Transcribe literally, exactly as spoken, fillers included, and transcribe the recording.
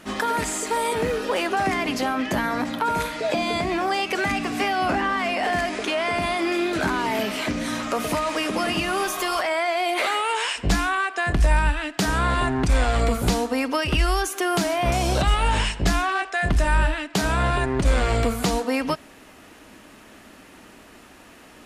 Go swim, we've already jumped down all in. We can make it feel right again, like before we were used to it. Da, da, da, da, da. Before we were used to it. Da, da, da, da, da. Before we were